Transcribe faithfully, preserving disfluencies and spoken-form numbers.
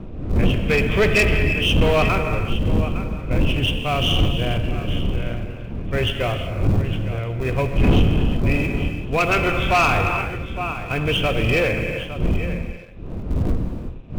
As you play cricket, you score a hundred. That's just past that. Uh, praise God. Praise God. Uh, we hope to be one hundred five. I miss other year.